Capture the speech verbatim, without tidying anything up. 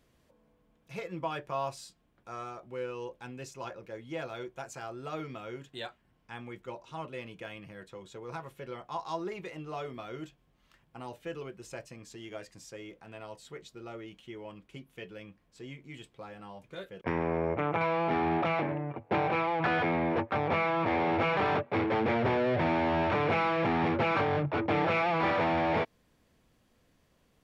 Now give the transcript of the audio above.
hit and bypass uh, will, and this light will go yellow. That's our low mode. Yeah. And we've got hardly any gain here at all. So we'll have a fiddle. I'll, I'll leave it in low mode, and I'll fiddle with the settings so you guys can see, and then I'll switch the low E Q on, keep fiddling. So you, you just play and I'll okay. fiddle.